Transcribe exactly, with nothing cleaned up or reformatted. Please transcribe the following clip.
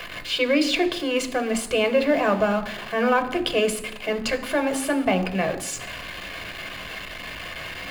She reached her keys from the stand at her elbow, unlocked the case, and took from it some banknotes.